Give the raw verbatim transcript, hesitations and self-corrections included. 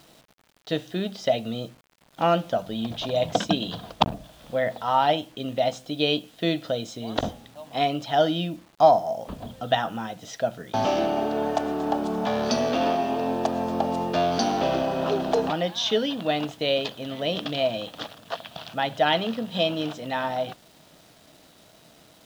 to food segment on W G X C, where I investigate food places and tell you all about my discovery. On a chilly Wednesday in late May, my dining companions and I